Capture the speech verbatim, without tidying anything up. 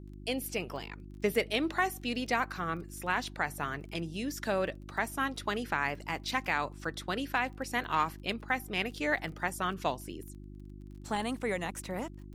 Instant glam. Visit impressbeauty.com slash presson and use code presson twenty-five at checkout for twenty-five percent off Impress manicure and press-on falsies. Planning for your next trip?